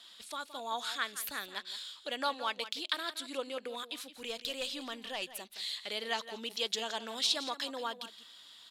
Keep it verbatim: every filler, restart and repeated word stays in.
baba wao Hansang uri no mwandiki aratugirwo ni undu wa ibuku rĩake rĩa Human Rights rĩrĩa rĩrakumithia njũragano cia mwaka-inĩ wa